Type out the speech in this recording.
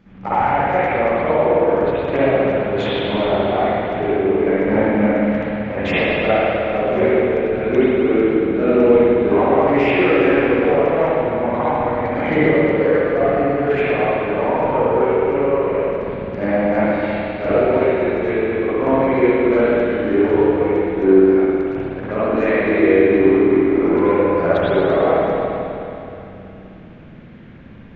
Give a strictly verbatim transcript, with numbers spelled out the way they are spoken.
I think I'll go over to tell them this is what I'd like to do, and then uh, check back a bit. We could, in other words, I want to be sure that we're going on from Mahomet and here, everybody in your shop is all the way to go. And that's the other way that we're going to get the message to the old way to do that. Come next year, you will be the world. That's what I like.